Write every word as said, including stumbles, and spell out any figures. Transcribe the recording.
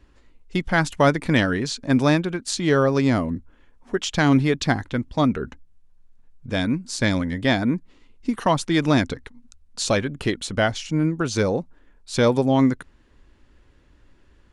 He passed by the Canaries and landed at Sierra Leone, which town he attacked and plundered. Then, sailing again, he crossed the Atlantic, sighted Cape Sebastian in Brazil, sailed along the